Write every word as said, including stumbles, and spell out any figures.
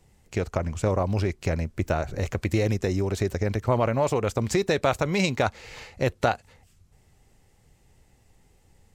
jotka niin kuin seuraa musiikkia, niin pitää, ehkä piti eniten juuri siitä Kendrick Lamarin osuudesta, mutta siitä ei päästä mihinkään, että